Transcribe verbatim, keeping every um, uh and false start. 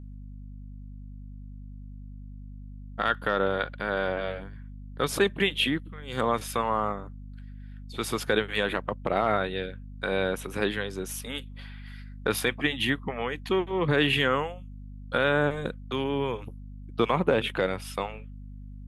Ah, cara, é, eu sempre indico em relação a as pessoas querem viajar pra praia, é, essas regiões assim. Eu sempre indico muito região é, do, do Nordeste, cara. São